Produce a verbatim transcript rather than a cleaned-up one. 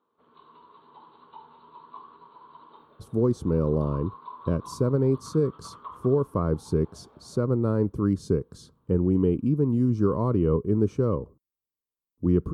Voicemail line at seven eight six, four five six, seven nine three six, and we may even use your audio in the show. We appreciate